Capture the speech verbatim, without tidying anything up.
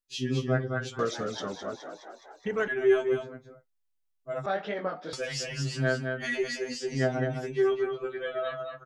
People are going to be ugly. But if I came up to say,